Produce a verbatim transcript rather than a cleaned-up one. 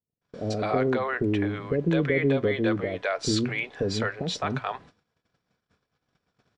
uh, go to, to w w w dot screen surgeons dot com.